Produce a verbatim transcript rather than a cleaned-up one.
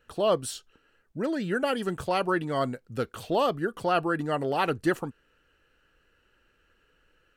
clubs, really, you're not even collaborating on the club. You're collaborating on a lot of different